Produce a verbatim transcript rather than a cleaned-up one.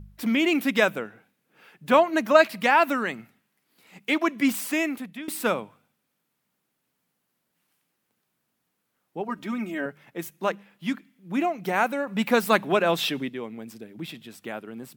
to meeting together. Don't neglect gathering. It would be sin to do so. What we're doing here is like, you. we don't gather because like, what else should we do on Wednesday? We should just gather in this